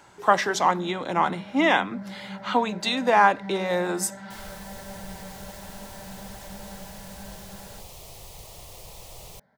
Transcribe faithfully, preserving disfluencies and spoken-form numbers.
pressures on you and on him. How we do that is